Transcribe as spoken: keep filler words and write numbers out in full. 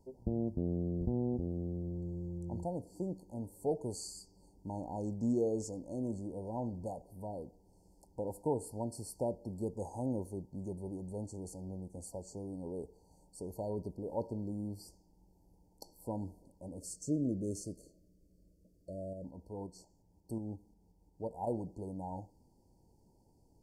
I'm trying to think and focus my ideas and energy around that vibe. But of course, once you start to get the hang of it, you get very adventurous and then you can start showing away. So if I were to play Autumn Leaves from an extremely basic um, approach to what I would play now,